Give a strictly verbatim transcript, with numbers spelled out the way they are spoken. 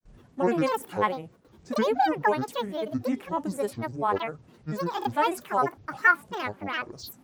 My name is Patty. Today we are going to review the decomposition of water using a device called a Hoffman apparatus.